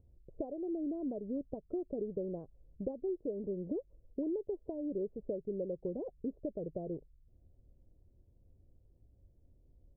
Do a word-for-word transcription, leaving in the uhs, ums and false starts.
సరళమైన మరియు తక్కువ ఖరీదైన డబుల్ చైన్ రింగ్లు ఉన్నత స్థాయి రేసు సైకిళ్లలో కూడా ఇష్టపడతారు.